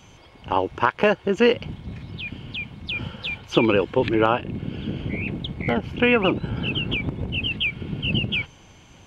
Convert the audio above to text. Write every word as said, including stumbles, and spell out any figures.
alpaca, is it? Somebody will put me right. There's three of them.